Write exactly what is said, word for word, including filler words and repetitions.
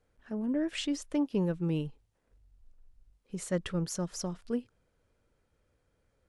I wonder if she's thinking of me, he said to himself softly.